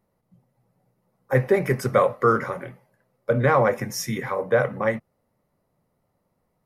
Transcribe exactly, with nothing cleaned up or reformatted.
I think it's about bird hunting, but now I can see how that might